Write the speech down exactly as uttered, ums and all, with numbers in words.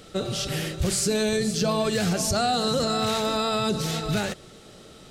حسین جای حسن و